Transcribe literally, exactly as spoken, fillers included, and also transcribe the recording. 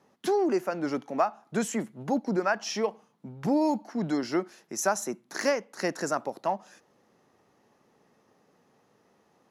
tous les fans de jeux de combat de suivre beaucoup de matchs sur beaucoup de jeux. Et ça, c'est très, très, très important.